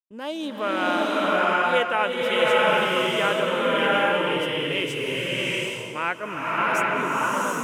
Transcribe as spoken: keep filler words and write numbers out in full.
नैव एतादृशेषु इत्यादिषु अस्माकं